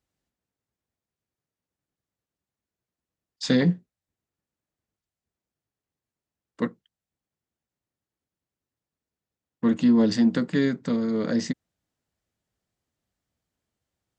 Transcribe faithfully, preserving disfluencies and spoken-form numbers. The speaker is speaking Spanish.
Sí, por- porque igual siento que todo, hay